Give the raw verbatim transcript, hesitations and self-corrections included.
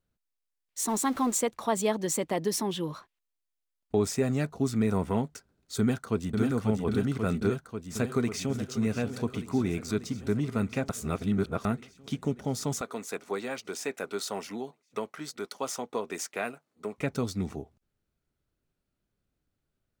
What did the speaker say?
cent cinquante-sept croisières de sept à deux cents jours. Oceania Cruise met en vente, ce mercredi deux novembre deux mille vingt-deux, sa collection d'itinéraires tropicaux et exotiques deux mille vingt-quatre qui comprend cent cinquante-sept voyages de sept à deux cents jours, dans plus de trois cents ports d'escale, dont quatorze nouveaux.